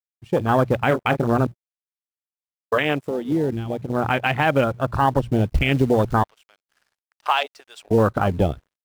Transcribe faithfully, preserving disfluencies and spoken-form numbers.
shit, now I can I, I can run a brand for a year. Now I can run. I, I have an accomplishment, a tangible accomplishment tied to this work I've done.